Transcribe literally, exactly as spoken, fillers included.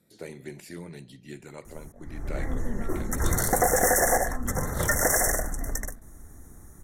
Questa invenzione gli diede la tranquillità economica necessaria per la propria persona.